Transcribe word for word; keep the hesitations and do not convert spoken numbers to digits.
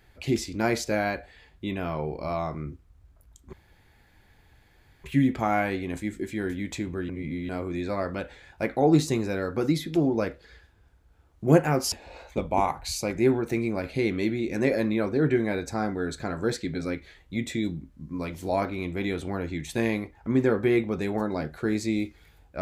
Casey Neistat, you know, um, PewDiePie, you know, if you if you're a YouTuber, you, you know who these are, but like all these things that are, but these people like went outside the box. Like they were thinking like, hey, maybe, and they, and you know, they were doing it at a time where it was kind of risky because like YouTube, like vlogging and videos weren't a huge thing. I mean, they were big, but they weren't like crazy.